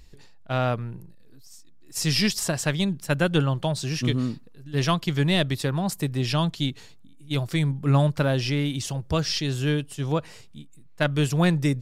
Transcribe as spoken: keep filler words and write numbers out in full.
Euh, c'est juste, ça, ça, vient, ça date de longtemps. C'est juste mm-hmm. que les gens qui venaient habituellement, c'était des gens qui ils ont fait un long trajet, ils sont pas chez eux, tu vois. Tu as besoin d'aider.